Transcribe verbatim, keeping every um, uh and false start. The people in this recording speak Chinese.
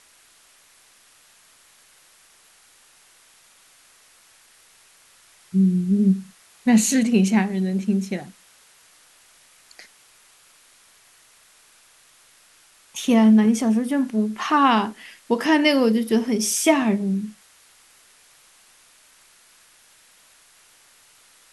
嗯，那是挺吓人的，听起来。天呐，你小时候居然不怕？我看那个我就觉得很吓人。